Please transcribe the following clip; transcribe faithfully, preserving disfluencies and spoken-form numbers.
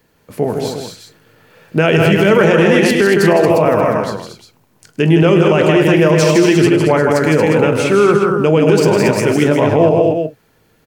force. Now, if you've ever had any experience at all with firearms, then you know that like anything else, shooting is an acquired skill. And I'm sure, knowing this audience, that we have a whole